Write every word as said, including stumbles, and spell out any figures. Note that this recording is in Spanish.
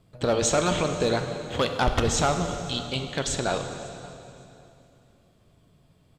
Al atravesar la frontera, fue apresado y encarcelado.